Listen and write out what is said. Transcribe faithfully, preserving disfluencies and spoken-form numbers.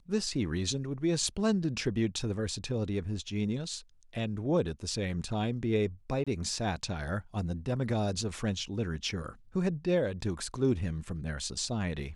This, he reasoned, would be a splendid tribute to the versatility of his genius, and would at the same time be a biting satire on the demigods of French literature, who had dared to exclude him from their society.